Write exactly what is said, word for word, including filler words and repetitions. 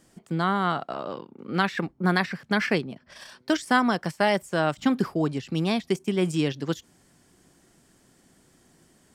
на, э, нашем, на наших отношениях. То же самое касается, в чем ты ходишь, меняешь ты стиль одежды. Вот